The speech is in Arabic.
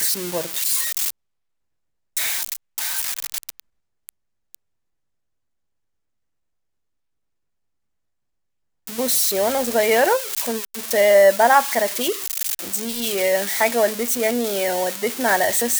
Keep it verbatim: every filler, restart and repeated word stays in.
اقسم برضو. بصي وانا صغيرة كنت بلعب كاراتيه. دي حاجة والدتي يعني ودتنا على اساس